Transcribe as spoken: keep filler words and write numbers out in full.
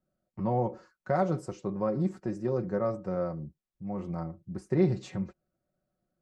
Но кажется, что два иф-то сделать гораздо можно быстрее, чем